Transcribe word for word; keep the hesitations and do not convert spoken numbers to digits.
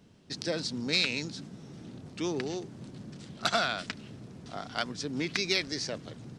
Distance means to, uh, I would say, mitigate the suffering.